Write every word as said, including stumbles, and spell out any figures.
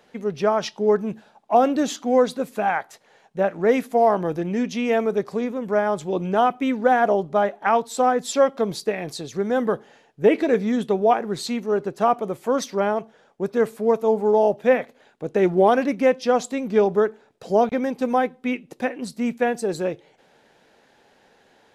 receiver Josh Gordon underscores the fact that Ray Farmer, the new G M of the Cleveland Browns, will not be rattled by outside circumstances. Remember, they could have used a wide receiver at the top of the first round with their fourth overall pick, but they wanted to get Justin Gilbert, plug him into Mike Pettine's defense as a